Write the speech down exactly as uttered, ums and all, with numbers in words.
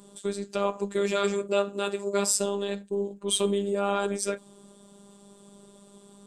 coisa e tal, porque eu já ajudo na, na divulgação, né, para os familiares.